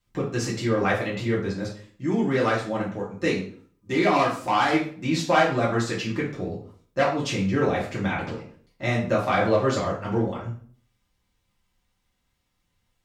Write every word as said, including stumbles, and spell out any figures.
put this into your life and into your business, you will realize one important thing. They are five, these five levers that you can pull that will change your life dramatically. And the five levers are, number one,